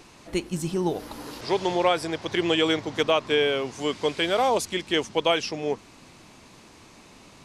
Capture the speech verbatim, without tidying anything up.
із гілок. В жодному разі не потрібно ялинку кидати в контейнери, оскільки в подальшому